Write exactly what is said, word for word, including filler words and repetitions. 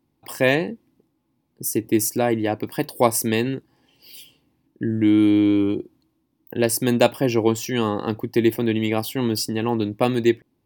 Après, c'était cela il y a à peu près trois semaines. Le... La semaine d'après, j'ai reçu un, un coup de téléphone de l'immigration me signalant de ne pas me déplacer